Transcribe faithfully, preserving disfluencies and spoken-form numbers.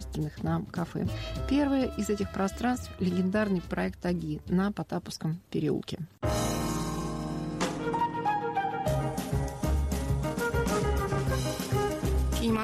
нам кафе. Первое из этих пространств – легендарный проект «Аги» на Потаповском переулке.